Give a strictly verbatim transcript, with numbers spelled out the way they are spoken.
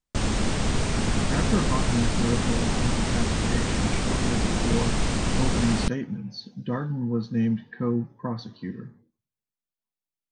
After Hawkins wrote the incapacitation shortly before opening statements, Darden was named co-prosecutor.